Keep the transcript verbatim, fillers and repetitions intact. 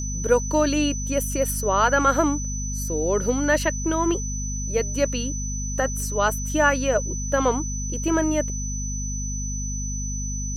Broccoli इत्यस्य स्वादमहं सोढुं न शक्नोमि, यद्यपि तत् स्वास्थ्याय उत्तमम् इति मन्यते।